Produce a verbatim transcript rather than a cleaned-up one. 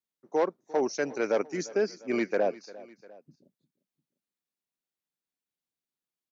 Cort fou centre d'artistes i literats.